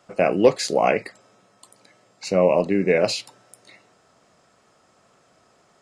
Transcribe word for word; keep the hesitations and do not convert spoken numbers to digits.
what that looks like. So I'll do this.